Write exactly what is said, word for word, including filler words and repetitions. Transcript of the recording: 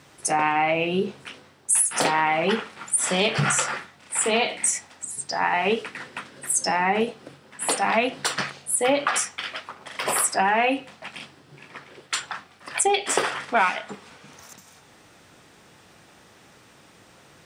stay, stay, sit, sit, stay, stay, stay, sit, stay, sit. Right.